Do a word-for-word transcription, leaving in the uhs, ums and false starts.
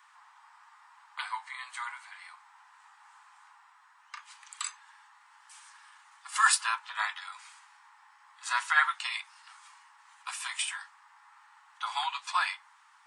I hope you enjoyed the video. The first step that I do is I fabricate a fixture to hold a plate